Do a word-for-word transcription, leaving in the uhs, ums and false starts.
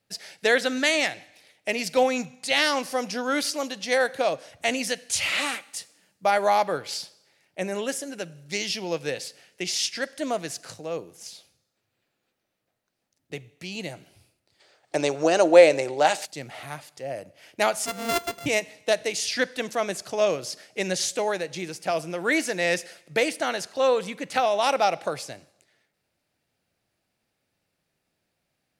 There's a man, and he's going down from Jerusalem to Jericho, and he's attacked by robbers. And then listen to the visual of this. They stripped him of his clothes. They beat him. And they went away and they left him half dead. Now, it's significant that they stripped him from his clothes in the story that Jesus tells. And the reason is, based on his clothes, you could tell a lot about a person.